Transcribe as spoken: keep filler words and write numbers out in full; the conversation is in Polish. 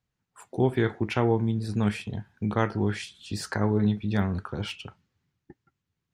"W głowie huczało mi nieznośnie, gardło ściskały niewidzialne kleszcze."